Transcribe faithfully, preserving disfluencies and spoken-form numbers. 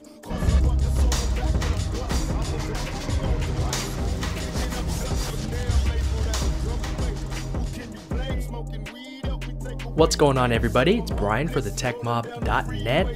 What's going on, everybody? It's Brian for the tech mob dot net.